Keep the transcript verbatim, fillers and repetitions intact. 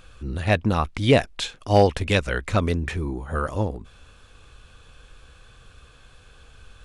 had not yet altogether come into her own.